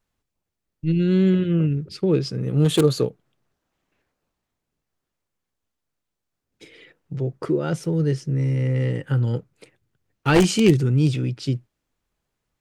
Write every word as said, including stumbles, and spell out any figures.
うーん、そうですね。面白そう。僕はそうですね。あの、アイシールドにじゅういちっ